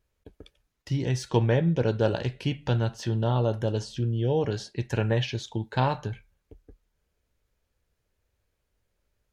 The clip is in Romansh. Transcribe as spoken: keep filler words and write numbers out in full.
Ti eis commembra dalla equipa naziunala dallas junioras e treneschas cul cader?